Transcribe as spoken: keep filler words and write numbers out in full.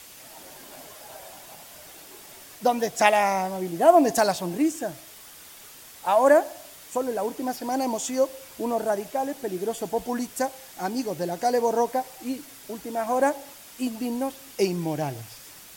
¿Dónde está la amabilidad? ¿Dónde está la sonrisa? Ahora, solo en la última semana hemos sido unos radicales, peligrosos populistas, amigos de la Kale Borroka y, últimas horas, indignos e inmorales.